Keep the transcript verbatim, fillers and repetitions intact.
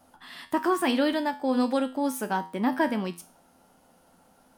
高尾山いろいろなこう登るコースがあって、中でも一